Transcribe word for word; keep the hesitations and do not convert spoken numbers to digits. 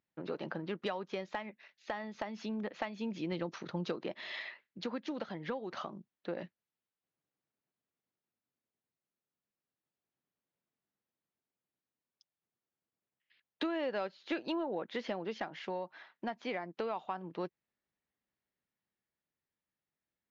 种酒店，可能就是标间三三三星的三星级那种普通酒店，你就会住得很肉疼，对。对的，就因为我之前我就想说，那既然都要花那么多。